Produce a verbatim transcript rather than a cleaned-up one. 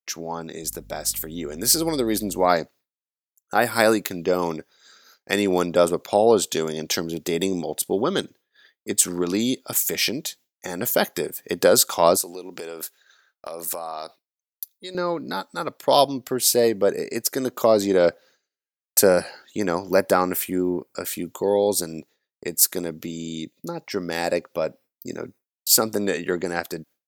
one is the best for you. And this is one of the reasons why I highly condone anyone does what Paul is doing in terms of dating multiple women. It's really efficient and effective. It does cause a little bit of, of uh, you know, not not a problem per se, but it's going to cause you to, to you know, let down a few a few girls, and it's going to be not dramatic, but you know, something that you're going to have to